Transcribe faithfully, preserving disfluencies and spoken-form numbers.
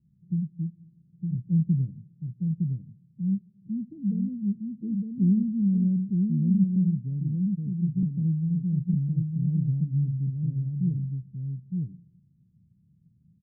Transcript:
are considered, are considered, and each of them is each of them is in our evolutionary journey. So, for example, after now, why God made this, why God made this, why here.